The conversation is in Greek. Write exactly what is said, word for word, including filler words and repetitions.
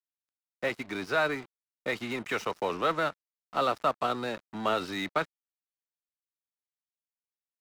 Έχει γκριζάρει, έχει γίνει πιο σοφός βέβαια, αλλά αυτά πάνε μαζί. Υπάρχει